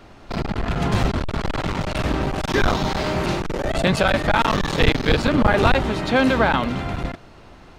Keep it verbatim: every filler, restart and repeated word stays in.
Since I found safism, my life has turned around.